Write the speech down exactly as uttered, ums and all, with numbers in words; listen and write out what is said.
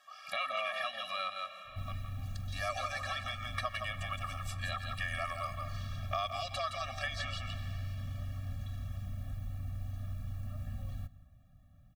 That would have been a hell of a... Yeah, or they could have been coming in from a different gate. I don't know. Uh, but we'll talk on the Pacers.